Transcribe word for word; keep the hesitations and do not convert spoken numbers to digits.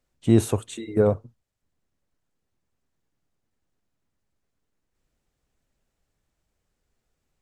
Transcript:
qui est sorti. euh,